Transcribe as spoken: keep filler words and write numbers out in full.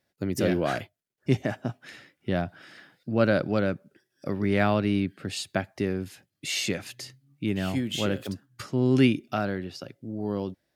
Let me tell yeah. you why. Yeah. Yeah. What a, what a, a reality perspective shift, you know, Huge what shift. A complete, utter, just like world